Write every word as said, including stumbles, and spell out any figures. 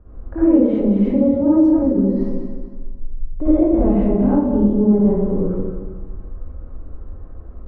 Creation should at once produce the impression of being with their food.